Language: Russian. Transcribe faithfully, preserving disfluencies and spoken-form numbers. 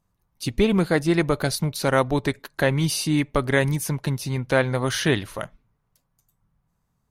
Теперь мы хотели бы коснуться работы Комиссии по границам континентального шельфа.